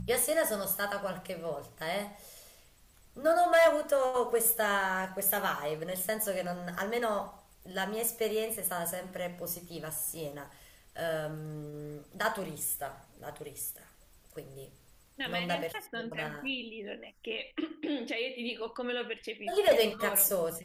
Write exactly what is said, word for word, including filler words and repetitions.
Io a Siena sono stata qualche volta, eh. Non ho mai avuto questa, questa vibe, nel senso che non, almeno la mia esperienza è stata sempre positiva a Siena, ehm, da turista, da turista, quindi No, ma non in da realtà sono persona. tranquilli, non è che... cioè io ti dico come lo percepisco Li vedo io loro. incazzosi.